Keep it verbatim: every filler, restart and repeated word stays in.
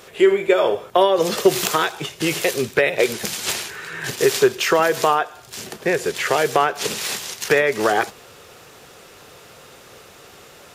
Here we go. Oh, the little bot you're getting bagged. It's a Tri-Bot. Yeah, it's a Tri-Bot bag wrap.